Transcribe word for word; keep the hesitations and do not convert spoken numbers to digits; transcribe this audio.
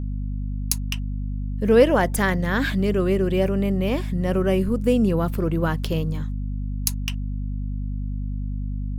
Rũĩ rwa Tana nĩ rũĩ rũrĩa rũnene na rũraihu thĩinĩ wa bũrũri wa Kenya.